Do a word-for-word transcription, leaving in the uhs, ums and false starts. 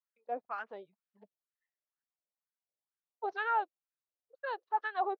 再发生一次。我觉得，就是他真的会